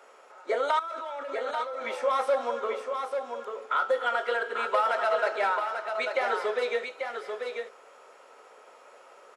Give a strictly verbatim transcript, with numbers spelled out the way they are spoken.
എല്ലാവർക്കും എല്ലാവരും വിശ്വാസമുണ്ട് വിശ്വാസമുണ്ട് അത് കണക്കിലെടുത്ത് ഈ ബാലക്കാരൊക്കെ പിറ്റാണ് സുബൈക്ക് പിറ്റാണ് സുബൈക്ക്